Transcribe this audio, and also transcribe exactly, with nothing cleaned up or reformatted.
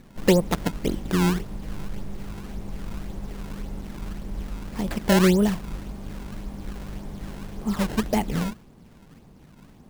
ตัวปกติดีใครจะไปรู้ล่ะว่าเขาคิดแบบนี้